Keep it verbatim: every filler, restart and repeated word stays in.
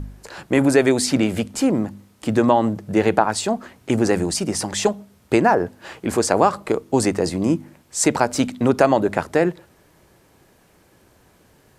Mais vous avez aussi les victimes qui demandent des réparations et vous avez aussi des sanctions pénales. Il faut savoir qu'aux États-Unis, ces pratiques, notamment de cartel,